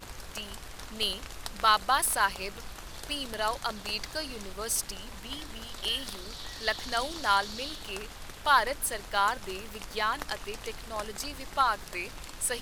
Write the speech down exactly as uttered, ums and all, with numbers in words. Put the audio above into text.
ਦੀ ਨੇ ਬਾਬਾ ਸਾਹਿਬ Bhimrao Ambedkar university B B A you, Lucknow ਨਾਲ ਮਿਲ ਕੇ ਭਾਰਤ ਸਰਕਾਰ ਦੇ ਵਿਗਿਆਨ ਅਤੇ ਟੈਕਨੋਲੋਜੀ ਵਿਭਾਗ ਦੇ